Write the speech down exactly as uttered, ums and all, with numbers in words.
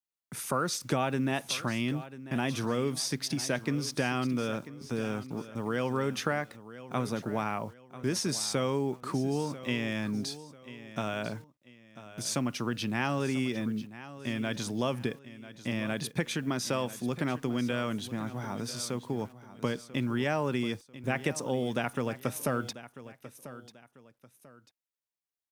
first got in that first train in that and I drove sixty seconds down the the, the the railroad track, I was like, wow, this is so cool, and uh, so much originality, and and I just loved it. And I just pictured myself looking out the window and just being like, wow, this is so cool. But in reality, that gets old after like the third.